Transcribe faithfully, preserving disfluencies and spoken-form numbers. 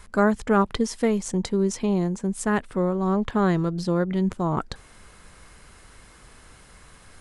Garth dropped his face into his hands and sat for a long time absorbed in thought.